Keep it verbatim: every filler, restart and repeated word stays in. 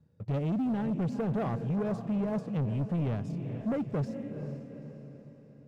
to eighty-nine percent off U S P S and U P S. Make this